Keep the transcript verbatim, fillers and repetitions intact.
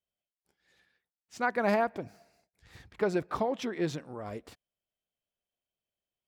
It's not going to happen. Because if culture isn't right,